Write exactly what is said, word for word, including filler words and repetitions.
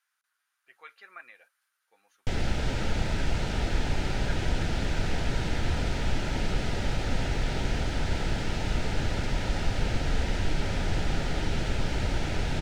De cualquier manera, como su...